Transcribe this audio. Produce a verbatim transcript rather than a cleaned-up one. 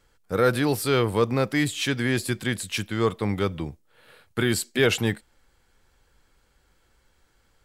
Родился в тысяча двести тридцать четвёртом году. Приспешник